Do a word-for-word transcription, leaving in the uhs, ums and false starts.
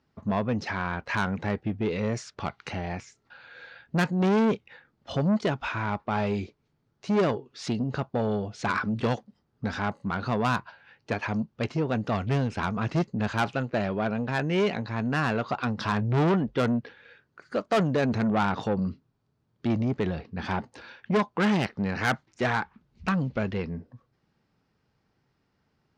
หมอบัญชาทางไทย พี บี เอส Podcast นัดนี้ผมจะพาไปเที่ยวสิงคโปร์สามยกนะครับหมายความว่าจะทำไปเที่ยวกันต่อเนื่องสามอาทิตย์นะครับตั้งแต่วันอังคารนี้อังคารหน้าแล้วก็อังคารนู้นจนก็ต้นเดือนธันวาคมปีนี้ไปเลยนะครับยกแรกเนี่ยครับจะตั้งประเด็น